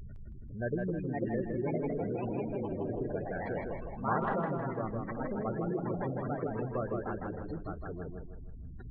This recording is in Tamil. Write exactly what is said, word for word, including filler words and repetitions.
மேம்பாடு